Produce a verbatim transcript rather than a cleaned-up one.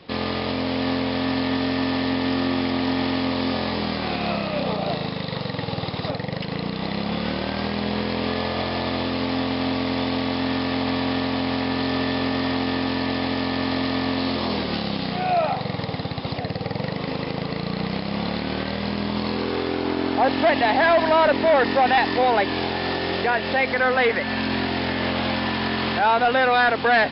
I was putting a hell of a lot of force on that pulley. Got to take it or leave it. Now I'm a little out of breath.